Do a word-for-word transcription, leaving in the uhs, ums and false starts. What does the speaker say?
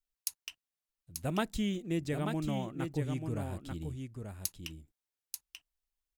Thamaki nĩ njega mũno na kũhingũra hakiri.